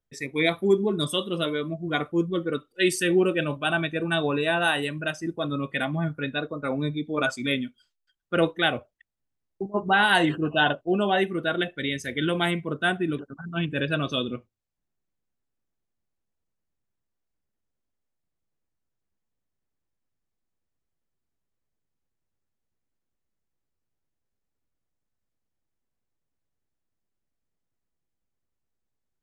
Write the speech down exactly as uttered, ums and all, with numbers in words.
se juega fútbol, nosotros sabemos jugar fútbol, pero estoy seguro que nos van a meter una goleada allá en Brasil cuando nos queramos enfrentar contra un equipo brasileño. Pero claro, uno va a disfrutar, uno va a disfrutar la experiencia, que es lo más importante y lo que más nos interesa a nosotros.